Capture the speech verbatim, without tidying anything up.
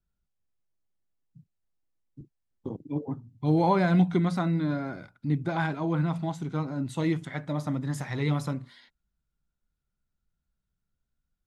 هو هو اه يعني ممكن مثلا آه، نبداها الاول هنا في مصر كده، نصيف في حته مثلا مدينه ساحليه مثلا.